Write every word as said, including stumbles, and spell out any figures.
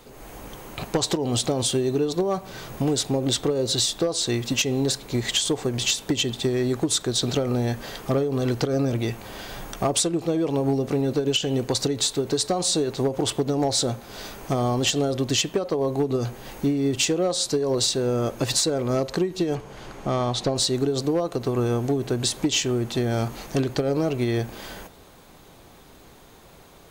построенную станцию ЕГРС-два, мы смогли справиться с ситуацией и в течение нескольких часов обеспечить Якутское центральное районное электроэнергией. Абсолютно верно было принято решение по строительству этой станции. Этот вопрос поднимался, начиная с две тысячи пятого года. И вчера состоялось официальное открытие станции ЕГРС-два, которая будет обеспечивать электроэнергией